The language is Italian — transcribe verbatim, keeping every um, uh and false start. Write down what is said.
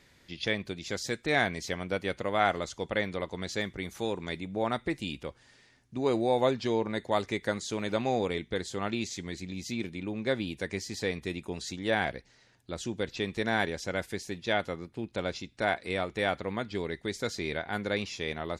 centodiciassette anni, siamo andati a trovarla scoprendola come sempre in forma e di buon appetito. Due uova al giorno e qualche canzone d'amore, il personalissimo elisir di lunga vita che si sente di consigliare. La supercentenaria sarà festeggiata da tutta la città e al Teatro Maggiore questa sera andrà in scena la